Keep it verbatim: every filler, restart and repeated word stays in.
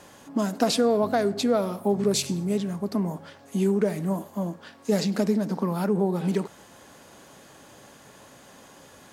まあ多少若いうちは大風呂敷に見えるようなことも言うぐらいの野心家的なところがある方が魅力。